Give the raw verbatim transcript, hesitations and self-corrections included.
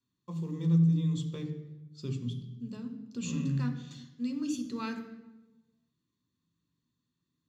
Това формират един успех, всъщност. Да, точно mm. така. Но има и ситуация,